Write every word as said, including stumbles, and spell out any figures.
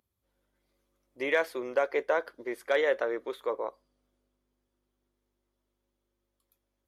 Dira zundaketak Bizkaia eta Gipuzkoako.